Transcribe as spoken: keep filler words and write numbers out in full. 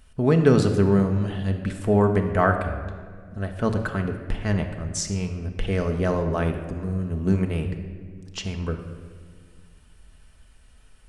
The windows of the room had before been darkened, and I felt a kind of panic on seeing the pale yellow light of the moon illuminate the chamber.